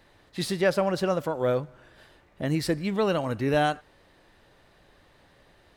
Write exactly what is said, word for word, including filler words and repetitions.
She said, yes, I want to sit on the front row. And he said, you really don't want to do that.